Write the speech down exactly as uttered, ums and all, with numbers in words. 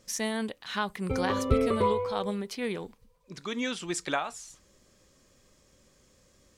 And how can glass become a low-carbon material? The good news with glass